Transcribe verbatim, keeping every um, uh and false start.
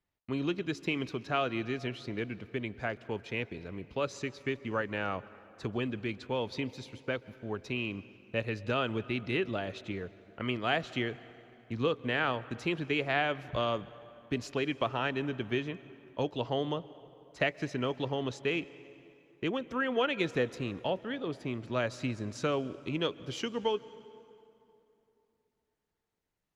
when you look at this team in totality, it is interesting. They're the defending Pac twelve champions. I mean, plus six fifty right now to win the Big twelve seems disrespectful for a team that has done what they did last year. I mean, last year, you look now, the teams that they have uh, been slated behind in the division, Oklahoma, Texas, and Oklahoma State, they went three and one against that team, all three of those teams last season. So, you know, the Sugar Bowl